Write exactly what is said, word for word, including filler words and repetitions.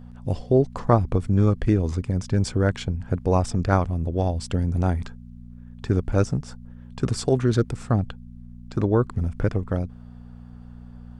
A whole crop of new appeals against insurrection had blossomed out on the walls during the night. To the peasants, to the soldiers at the front, to the workmen of Petrograd.